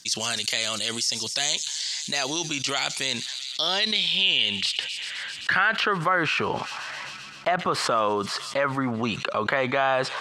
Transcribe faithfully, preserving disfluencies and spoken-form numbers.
one hundred K on every single thing. Now, we'll be dropping unhinged, controversial episodes every week, okay, guys?